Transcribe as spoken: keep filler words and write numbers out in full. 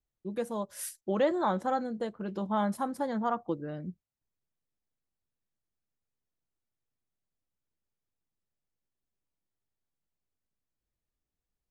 미국에서 올해는 안 살았는데 그래도 한 삼, 사 년 살았거든.